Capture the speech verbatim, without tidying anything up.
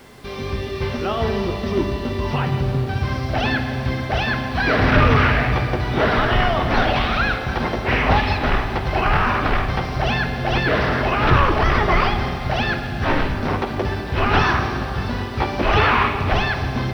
Round two, fight!